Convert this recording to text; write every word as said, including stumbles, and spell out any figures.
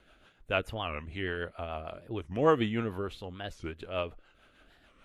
That's why I'm here uh, with more of a universal message of